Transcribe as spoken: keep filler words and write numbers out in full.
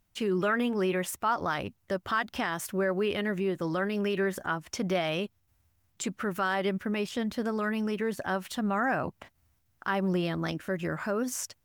to Learning Leader Spotlight, the podcast where we interview the learning leaders of today to provide information to the learning leaders of tomorrow. I'm Leanne Langford, your host.